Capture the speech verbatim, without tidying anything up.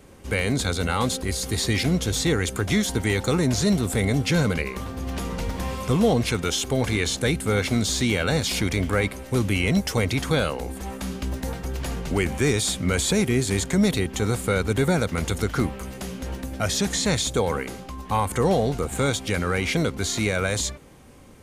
Benz has announced its decision to series produce the vehicle in Sindelfingen, Germany. The launch of the sporty estate version C L S shooting brake will be in twenty twelve. With this, Mercedes is committed to the further development of the coupe. A success story. After all, the first generation of the C L S